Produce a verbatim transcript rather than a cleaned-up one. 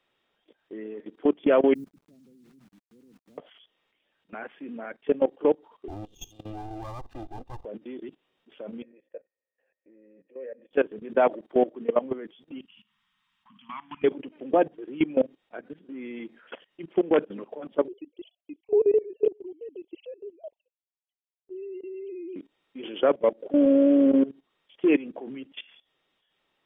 E, ripoti yawe nasi na ten o'clock kwandiri kusaminisa ndo yandichazoenda kupo kune vamwe vechidiki kuti vaone kuti pfungwa dzirimo hadzisi ipfungwa dzinokwanisa kuti izvi zvabva ku steering committee